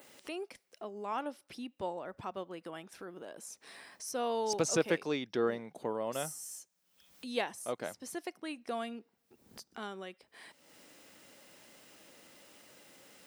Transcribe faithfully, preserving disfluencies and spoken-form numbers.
think a lot of people are probably going through this. So specifically okay. during Corona? S- yes. Okay. Specifically going uh, like